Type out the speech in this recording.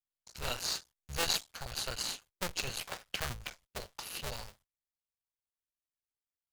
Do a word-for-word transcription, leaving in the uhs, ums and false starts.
Thus, this process, which is termed bulk flow.